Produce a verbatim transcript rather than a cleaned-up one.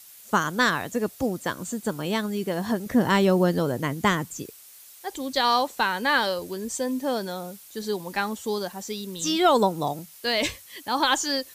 法纳尔这个部长是怎么样的一个很可爱又温柔的男大姐。那主角法纳尔文森特呢，就是我们刚刚说的他是一名肌肉龙龙，对，然后他是